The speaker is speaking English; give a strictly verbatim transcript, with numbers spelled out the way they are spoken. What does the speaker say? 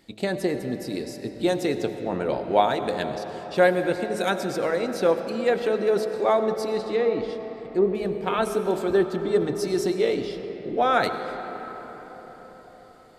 You can't say it's a mitzias. You can't say it's a form at all. Why? Be'emes. It would be impossible for there to be a mitzias a yesh. Why?